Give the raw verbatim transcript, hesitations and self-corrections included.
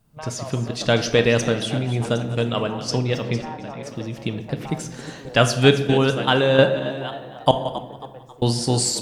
dass die fünfundvierzig Tage später erst beim Streamingdienst landen können, aber Sony hat auf jeden Fall einen Exklusivdeal mit Netflix. Das wird wohl alle äh, auch so, so